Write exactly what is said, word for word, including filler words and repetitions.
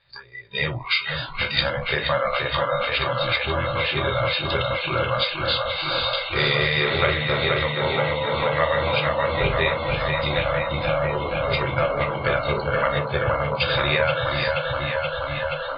de, de euros, precisamente para la gestión de la infraestructura de básculas. Un ayuntamiento con una famosa variante tiene garantizada la posibilidad de una operación permanente para la consejería